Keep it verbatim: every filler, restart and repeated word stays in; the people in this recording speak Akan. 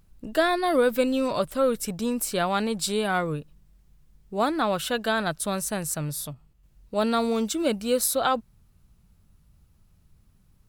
Ghana Revenue Authority din tiawa ne G R A. Wɔn na wɔhwɛ Ghana to nsɛnsɛm so. Wɔnam wɔn dwumadie so ab